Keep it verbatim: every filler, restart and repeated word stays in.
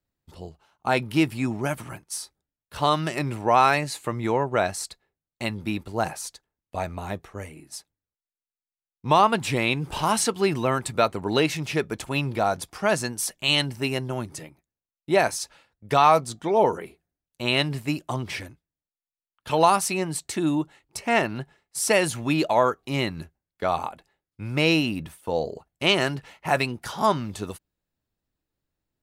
I give you reverence. Come and rise from your rest and be blessed by my praise. Mama Jane possibly learnt about the relationship between God's presence and the anointing. Yes, God's glory and the unction. Colossians two ten says we are in God, made full, and having come to the